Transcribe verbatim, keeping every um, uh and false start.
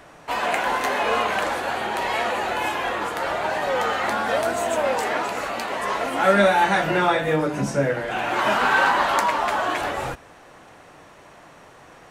I really, I have no idea what to say right now.